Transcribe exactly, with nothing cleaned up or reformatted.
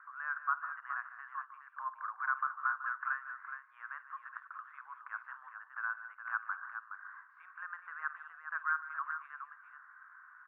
Learn vas a tener acceso a mismo a programas masterclass y eventos exclusivos que hacemos detrás de cámara. Simplemente ve a mi Instagram si no me sigues, no me sigues.